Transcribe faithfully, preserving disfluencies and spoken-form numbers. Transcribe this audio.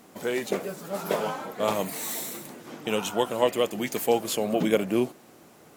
Page. Um, you know, just working hard throughout the week to focus on what we got to do.